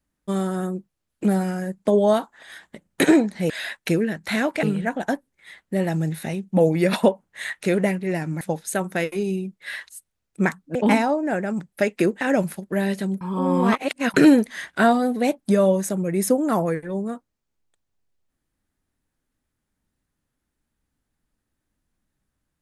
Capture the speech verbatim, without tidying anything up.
ờ, ờ, tour á, thì kiểu là tháo cái Ừ. rất là ít, nên là mình phải bù vô kiểu đang đi làm mặc phục xong phải mặc cái Ủa? áo nào đó, phải kiểu áo đồng phục ra xong Ờ. khoác áo vest vô xong rồi đi xuống ngồi luôn á.